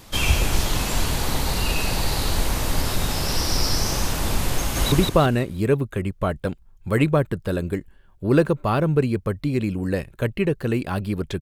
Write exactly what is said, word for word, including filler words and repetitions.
துடிப்பான இரவு கழிப்பாட்டம், வழிபாட்டுத் தலங்கள், உலகப் பாரம்பரியப் பட்டியலில் உள்ள கட்டிடக்கலை ஆகியவற்றுக்கு